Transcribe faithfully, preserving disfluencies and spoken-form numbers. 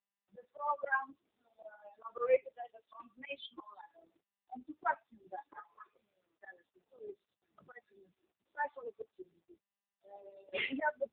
the programs uh, elaborated at the transnational level, and to question them. So it's a question of cycle opportunity. Uh, we have the